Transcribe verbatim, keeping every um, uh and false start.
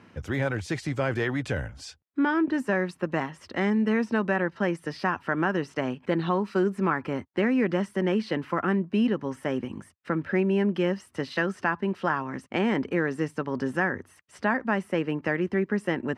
and three hundred sixty-five day returns. Mom deserves the best, and there's no better place to shop for Mother's Day than Whole Foods Market. They're your destination for unbeatable savings, from premium gifts to show-stopping flowers and irresistible desserts. Start by saving thirty-three percent with